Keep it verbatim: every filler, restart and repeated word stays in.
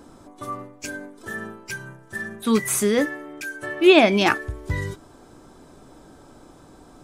组词：月亮。